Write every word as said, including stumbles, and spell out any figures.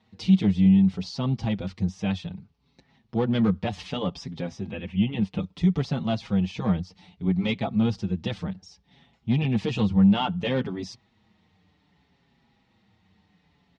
teachers union for some type of concession. Board member Beth Phillips suggested that if unions took two percent less for insurance, it would make up most of the difference. Union officials were not there to receive